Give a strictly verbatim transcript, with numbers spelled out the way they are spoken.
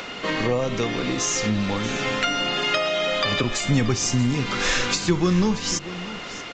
Радовались мы. Вдруг с неба снег все выносит.